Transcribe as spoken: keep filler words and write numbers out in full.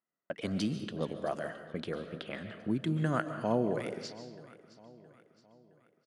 But indeed, little brother, Bagheera began, we do not always